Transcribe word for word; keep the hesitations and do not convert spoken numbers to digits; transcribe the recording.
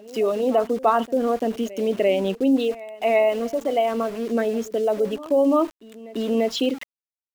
da cui partono tantissimi treni, quindi eh, non so se lei ha mai visto il lago di Como, in circa